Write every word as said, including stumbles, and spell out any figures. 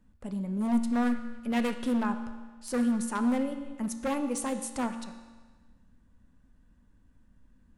But in a minute more, another came up, saw him suddenly, and sprang beside Starter.